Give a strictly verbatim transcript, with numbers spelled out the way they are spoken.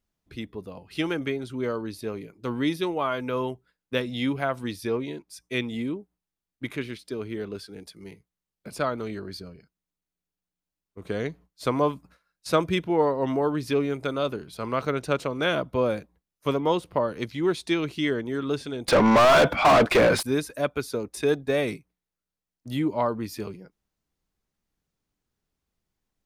people, though. Human beings, we are resilient. The reason why I know that you have resilience in you, because you're still here listening to me. That's how I know you're resilient. Okay? Some of some people are, are more resilient than others. I'm not going to touch on that, but for the most part, if you are still here and you're listening to my podcast, this episode today, you are resilient.